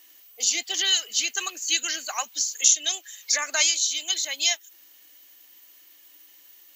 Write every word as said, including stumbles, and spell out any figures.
жеті мың сегіз жүз алпыс үшінің жағдайы жеңіл және